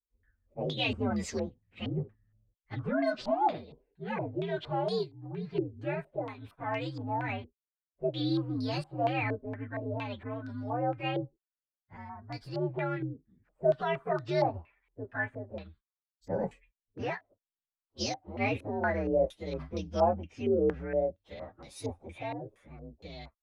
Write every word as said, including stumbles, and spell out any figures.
What are you guys doing this week? I'm doing okay. Yeah, I'm doing okay. We can just uh, started, you know, I took it easy yesterday. I hope everybody had a great Memorial Day. Uh, but today's going so far so good. So far so good. So, yeah. Yep, nice water yesterday. Big barbecue over at uh, my sister's house, and uh,